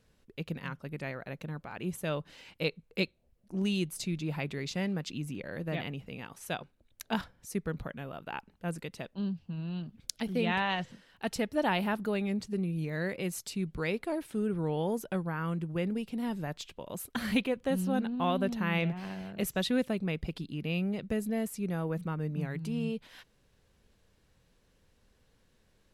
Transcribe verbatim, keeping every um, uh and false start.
it can act like a diuretic in our body. So it, it leads to dehydration much easier than yep. anything else. So uh, super important. I love that. That was a good tip. Mm-hmm. I think yes. a tip that I have going into the new year is to break our food rules around when we can have vegetables. I get this mm, one all the time, yes. especially with like my picky eating business, you know, with Mom and Me mm-hmm. R D.